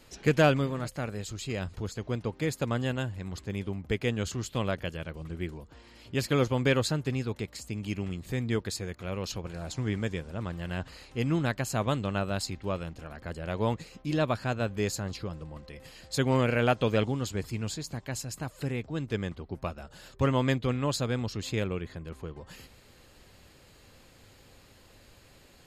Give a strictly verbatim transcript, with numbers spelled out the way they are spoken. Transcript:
¿Qué tal? Muy buenas tardes, Uxía. Pues te cuento que esta mañana hemos tenido un pequeño susto en la calle Aragón de Vigo. Y es que los bomberos han tenido que extinguir un incendio que se declaró sobre las nueve y media de la mañana en una casa abandonada situada entre la calle Aragón y la bajada de San Xoán do Monte. Según el relato de algunos vecinos, esta casa está frecuentemente ocupada. Por el momento no sabemos, Uxía, el origen del fuego.